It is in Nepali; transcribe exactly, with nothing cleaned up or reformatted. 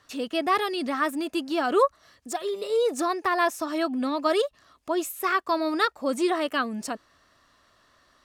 ठेकेदार अनि राजनीतिज्ञहरू जहिल्यै जनतालाई सहयोग नगरी पैसा कमाउन खोजिरहेका हुन्छन्।